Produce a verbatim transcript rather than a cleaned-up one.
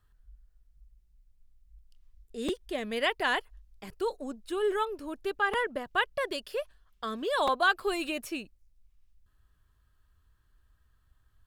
এই ক্যামেরাটার এত উজ্জ্বল রং ধরতে পারার ব্যাপারটা দেখে আমি অবাক হয়ে গেছি!